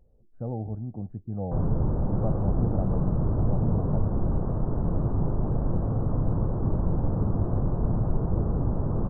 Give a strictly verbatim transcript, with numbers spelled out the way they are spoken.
celou horní končetinou.